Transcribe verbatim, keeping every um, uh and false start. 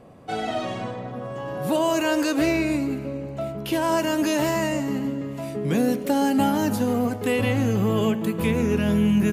वो रंग भी क्या रंग है, मिलता ना जो तेरे होठ के रंग